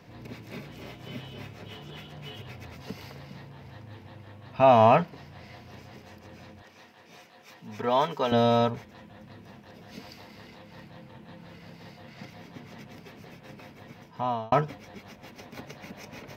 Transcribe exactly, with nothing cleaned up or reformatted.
heart, brown color, heart,